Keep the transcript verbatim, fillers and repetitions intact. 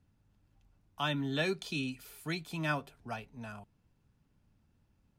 I'm low-key freaking out right now.